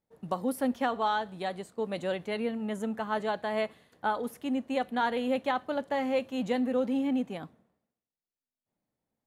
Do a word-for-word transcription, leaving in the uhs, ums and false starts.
बहुसंख्यावाद या जिसको मेजॉरिटेरियनिज्म कहा जाता है आ, उसकी नीति अपना रही है। क्या आपको लगता है कि जन विरोधी है नीतियाँ?